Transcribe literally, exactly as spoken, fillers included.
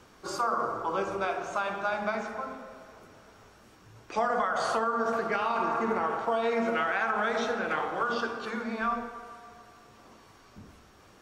Serve. Well, isn't that the same thing, basically? Part of our service to God is giving our praise and our adoration and our worship to Him.